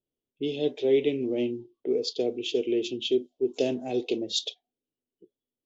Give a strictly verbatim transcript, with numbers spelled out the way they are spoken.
He had tried in vain to establish a relationship with an alchemist.